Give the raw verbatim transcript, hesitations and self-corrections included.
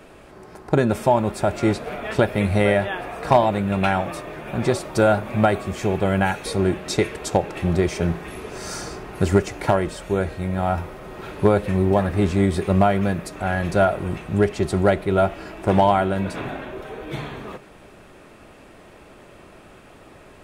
Putting the final touches, clipping here, carding them out, and just uh, making sure they're in absolute tip-top condition. As Richard Curry's working uh, working with one of his ewes at the moment, and uh, Richard's a regular from Ireland.